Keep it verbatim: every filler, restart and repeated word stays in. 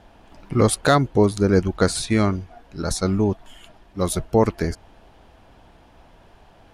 Los campos de la educación, la salud, los deportes.